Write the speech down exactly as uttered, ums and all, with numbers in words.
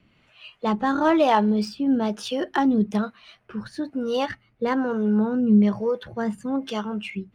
La parole est à Monsieur Mathieu Hanotin, pour soutenir l'amendement numéro trois cent quarante-huit.